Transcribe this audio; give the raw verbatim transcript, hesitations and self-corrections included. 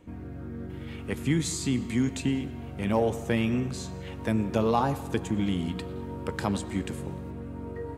If you see beauty in all things, then the life that you lead becomes beautiful.